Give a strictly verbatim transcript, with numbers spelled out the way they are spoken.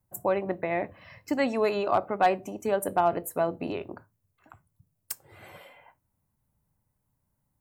transporting the bear to the U A E or provide details about its well-being.